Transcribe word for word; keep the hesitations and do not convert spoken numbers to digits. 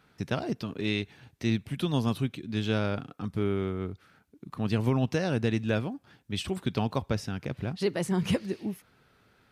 et cetera. Et t'es plutôt dans un truc déjà un peu, comment dire, volontaire et d'aller de l'avant. Mais je trouve que t'as encore passé un cap là. J'ai passé un cap de ouf.